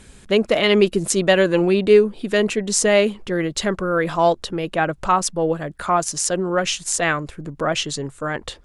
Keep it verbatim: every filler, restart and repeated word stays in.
"Think the enemy can see better than we do?" he ventured to say, during a temporary halt to make out if possible what had caused the sudden rush of sound through the brushes in front.